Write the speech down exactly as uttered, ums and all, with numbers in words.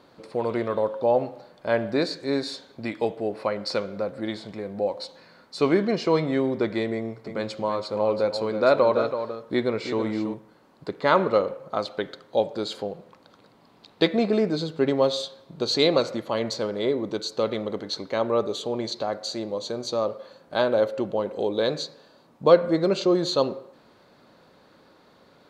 Phonarena dot com, and this is the Oppo Find seven that we recently unboxed. So we've been showing you the gaming, the benchmarks and all that. So in that order, we're going to show you the camera aspect of this phone. Technically, this is pretty much the same as the Find seven A with its thirteen megapixel camera, the Sony stacked C MOS sensor and f two point oh lens. But we're going to show you some